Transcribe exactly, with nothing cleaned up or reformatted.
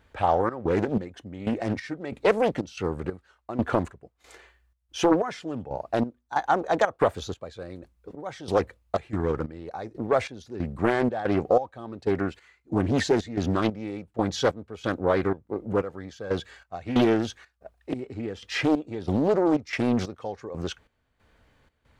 power in a way that makes me and should make every conservative uncomfortable. So Rush Limbaugh, and I, I'm, I got to preface this by saying Rush is like a hero to me. I, Rush is the granddaddy of all commentators. When he says he is ninety-eight point seven percent right or whatever he says, uh, he is. He, he has changed. He has literally changed the culture of this